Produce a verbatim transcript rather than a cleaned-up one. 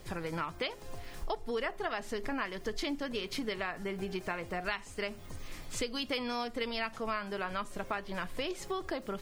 fra le note, oppure attraverso il canale ottocentodieci della, del digitale terrestre. Seguite inoltre, mi raccomando, la nostra pagina Facebook e il profilo